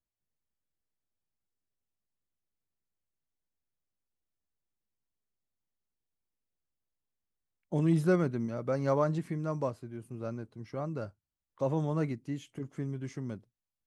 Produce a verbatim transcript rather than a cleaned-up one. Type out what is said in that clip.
Onu izlemedim ya. Ben yabancı filmden bahsediyorsun zannettim şu anda. Kafam ona gitti. Hiç Türk filmi düşünmedim.